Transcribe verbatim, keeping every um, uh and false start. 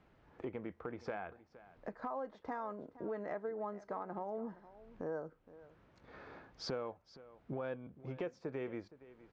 it can be pretty sad. A college town when everyone's gone home. Ugh. So when he gets to Davy's